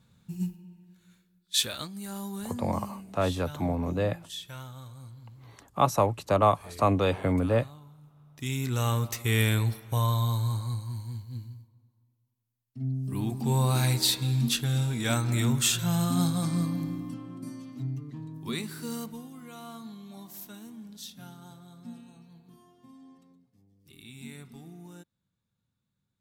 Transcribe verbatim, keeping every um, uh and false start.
ことが大事だと思うので、朝起きたらスタンド エフエム で如果愛情这样忧伤，为何不让我分享？你也不问。